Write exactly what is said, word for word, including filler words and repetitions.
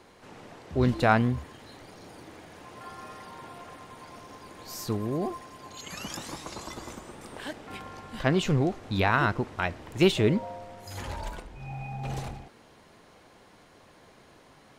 Und dann... So. Kann ich schon hoch? Ja, guck mal. Sehr schön.